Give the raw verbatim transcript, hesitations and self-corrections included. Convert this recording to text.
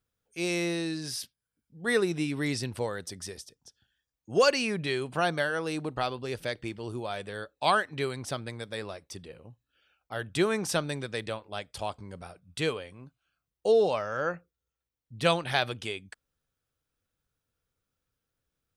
is really the reason for its existence. What do you do primarily would probably affect people who either aren't doing something that they like to do, are doing something that they don't like talking about doing, or don't have a gig.